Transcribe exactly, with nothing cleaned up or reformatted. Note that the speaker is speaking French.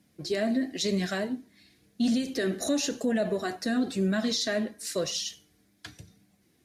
mondiale générale, il est un proche collaborateur du maréchal Foch.